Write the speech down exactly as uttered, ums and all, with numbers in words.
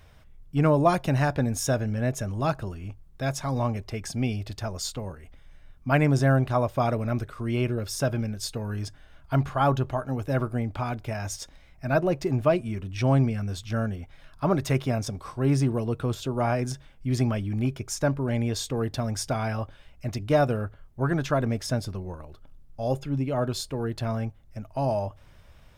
You know, a lot can happen in seven minutes, and luckily, that's how long it takes me to tell a story. My name is Aaron Califato, and I'm the creator of seven minute Stories. I'm proud to partner with Evergreen Podcasts, and I'd like to invite you to join me on this journey. I'm going to take you on some crazy roller coaster rides using my unique extemporaneous storytelling style, and together, we're going to try to make sense of the world, all through the art of storytelling and all